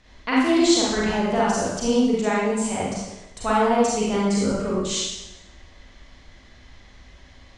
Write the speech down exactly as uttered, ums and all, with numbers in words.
After the shepherd had thus obtained the dragon's head, twilight began to approach.